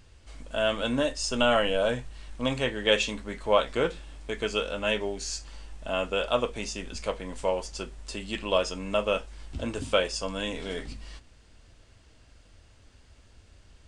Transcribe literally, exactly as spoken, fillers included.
Um, in that scenario, link aggregation can be quite good because it enables uh, the other P C that's copying files to, to utilize another interface on the network.